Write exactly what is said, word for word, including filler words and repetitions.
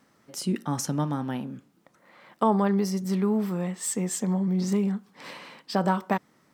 tu en ce moment même? Oh, moi, le musée du Louvre, c'est, c'est mon musée. Hein. J'adore Paris.